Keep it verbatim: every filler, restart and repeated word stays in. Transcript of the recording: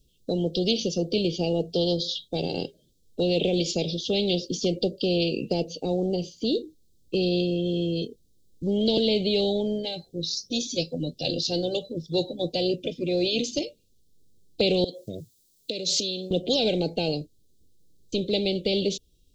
como tú dices, ha utilizado a todos para poder realizar sus sueños y siento que Guts aún así eh, no le dio una justicia como tal, o sea, no lo juzgó como tal, él prefirió irse, pero, pero sí, no pudo haber matado, simplemente él decidió